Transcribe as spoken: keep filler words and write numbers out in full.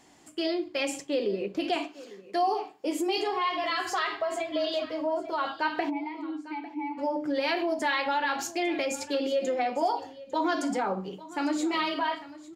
Skill test के लिए, ठीक है। तो इसमें जो है अगर आप साठ परसेंट ले लेते हो तो आपका पहला जो स्टेप है वो क्लियर हो जाएगा और आप स्किल टेस्ट के लिए जो है वो पहुंच जाओगे। समझ में आई बात?